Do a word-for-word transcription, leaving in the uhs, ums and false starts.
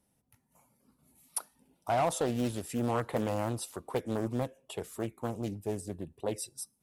I also use a few more commands for quick movement to frequently visited places.